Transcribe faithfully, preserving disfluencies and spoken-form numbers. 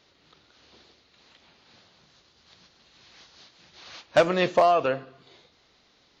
Heavenly Father,